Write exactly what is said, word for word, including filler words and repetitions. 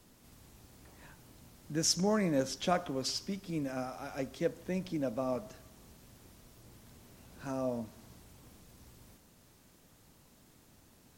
This morning, as Chuck was speaking, uh, I kept thinking about how